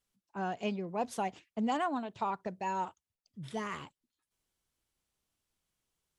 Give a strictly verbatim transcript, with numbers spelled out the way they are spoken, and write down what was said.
uh, and your website. And then I want to talk about that.